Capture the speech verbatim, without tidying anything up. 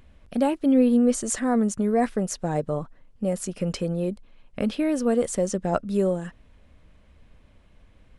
"And I've been reading Missus Harmon's New Reference Bible," Nancy continued, "and here is what it says about Beulah.